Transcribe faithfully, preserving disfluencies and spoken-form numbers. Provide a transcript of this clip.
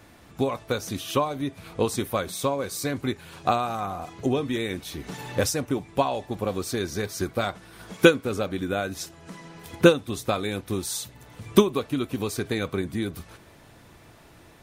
importa se chove ou se faz sol, é sempre a, o ambiente, é sempre o palco para você exercitar tantas habilidades, tantos talentos, tudo aquilo que você tem aprendido